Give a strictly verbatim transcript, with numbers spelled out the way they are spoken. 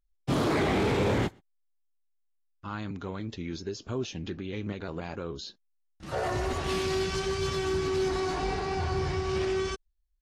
I am going to use this potion to be a Mega Latios.